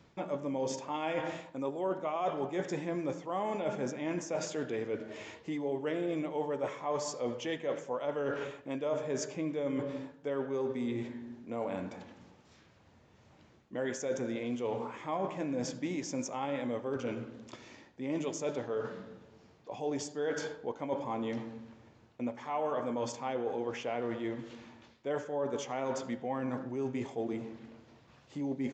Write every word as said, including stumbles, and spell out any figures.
of the Most High, and the Lord God will give to him the throne of his ancestor David. He will reign over the house of Jacob forever, and of his kingdom there will be no end." Mary said to the angel, "How can this be, since I am a virgin?" The angel said to her, "The Holy Spirit will come upon you, and the power of the Most High will overshadow you. Therefore, the child to be born will be holy. He will be